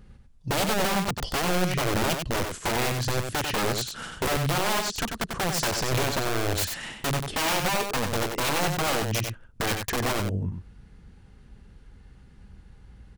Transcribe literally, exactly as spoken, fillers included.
Leaving out the plunge and leap like frogs and fishes, the Yaws took the princess in his arms and carried her over the inner bridge back to Rome.